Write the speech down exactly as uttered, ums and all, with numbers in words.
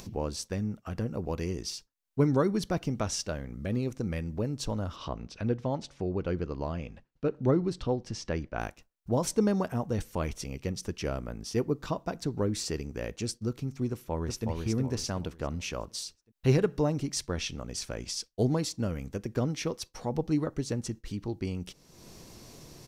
was, then I don't know what is. When Rowe was back in Bastogne, many of the men went on a hunt and advanced forward over the line, but Rowe was told to stay back. Whilst the men were out there fighting against the Germans, it would cut back to Rowe sitting there just looking through the forest, the forest and hearing the sound of gunshots. He had a blank expression on his face, almost knowing that the gunshots probably represented people being killed.